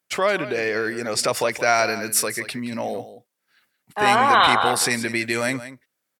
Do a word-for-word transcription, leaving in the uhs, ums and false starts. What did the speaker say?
Troy today, or, you know, stuff like that. And it's like a communal thing ah. that people seem to be doing.